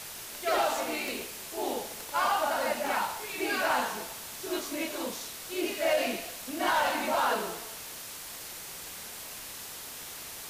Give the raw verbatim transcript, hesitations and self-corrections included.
Ποιος είναι που από τα παιδιά πειράζουν τους μυτούς ήθελοι να επιβάλλουν.